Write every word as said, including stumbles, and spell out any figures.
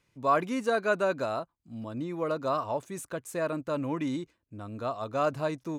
ಬಾಡ್ಗಿ ಜಾಗಾದಾಗ ಮನಿ ಒಳಗ ಆಫೀಸ್ ಕಟ್ಸ್ಯಾರಂತ ನೋಡಿ ನಂಗ ಅಗಾಧಾಯ್ತು.